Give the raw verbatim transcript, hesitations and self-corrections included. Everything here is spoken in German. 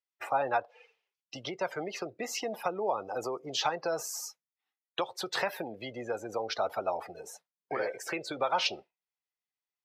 gefallen hat, die geht da für mich so ein bisschen verloren. Also ihn scheint das doch zu treffen, wie dieser Saisonstart verlaufen ist. Oder ja. extrem zu überraschen.